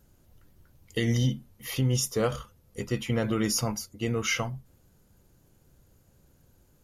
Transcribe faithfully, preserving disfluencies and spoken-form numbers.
Ellie Phimister était une adolescente Genoshan.